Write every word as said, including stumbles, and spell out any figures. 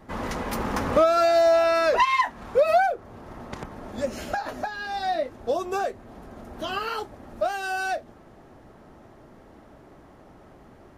ổn đi. Không.